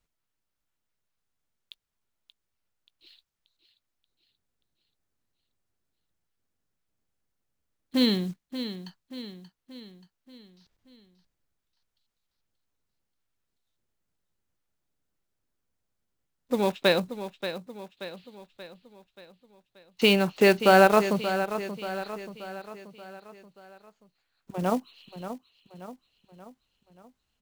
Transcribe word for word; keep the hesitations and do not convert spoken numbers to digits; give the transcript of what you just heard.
Hmm, hmm, hmm, hmm, hmm, hmm. Como feo, como feo, como feo, como feo, como feo, como feo. Sí, no, tiene toda la razón, toda la razón, toda la razón, toda la razón, toda la razón, toda la razón. Bueno, bueno, bueno, bueno, bueno.